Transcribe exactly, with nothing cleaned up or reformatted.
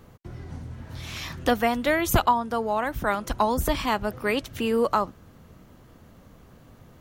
The vendors on the waterfront also have a great view of